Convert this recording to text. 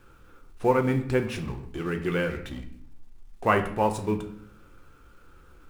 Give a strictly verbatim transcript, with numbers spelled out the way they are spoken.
for an intentional irregularity, quite possible